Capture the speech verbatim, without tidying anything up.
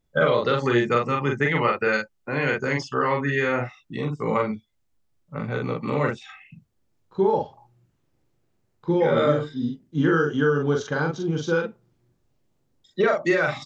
Yeah, well, definitely, I'll definitely think about that. Anyway, thanks for all the uh the info on on heading up north. Cool. Cool. Uh, you're you're in Wisconsin, you said? Yep, yeah.